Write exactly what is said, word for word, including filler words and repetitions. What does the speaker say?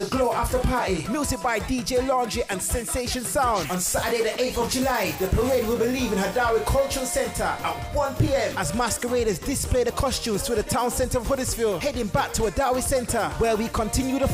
The Glow After Party, music by D J Laundry and Sensation Sound. On Saturday the eighth of July, the parade will be leaving Hadawi Cultural Centre at one p m as masqueraders display the costumes to the town centre of Huddersfield, heading back to Hadawi Centre, where we continue the